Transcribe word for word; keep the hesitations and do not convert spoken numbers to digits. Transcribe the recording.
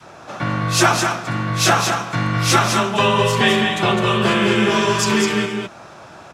Shout, shout, shout, shout, shout, shout, walls came tumbling.